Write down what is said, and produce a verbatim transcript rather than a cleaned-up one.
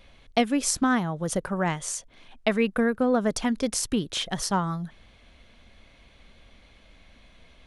Every smile was a caress, every gurgle of attempted speech a song.